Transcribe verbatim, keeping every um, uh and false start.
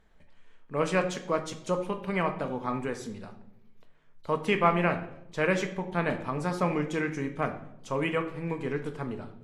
러시아 측과 직접 소통해왔다고 강조했습니다. 더티밤이란 재래식 폭탄에 방사성 물질을 주입한 저위력 핵무기를 뜻합니다.